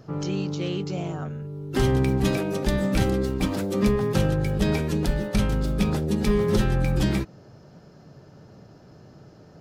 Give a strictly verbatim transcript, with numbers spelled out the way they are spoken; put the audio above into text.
D J Dam.